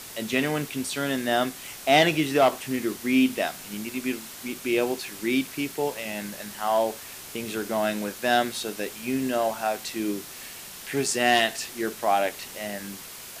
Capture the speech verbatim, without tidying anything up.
and genuine concern in them, and it gives you the opportunity to read them. And you need to be, be able to read people and, and how things are going with them so that you know how to present your product and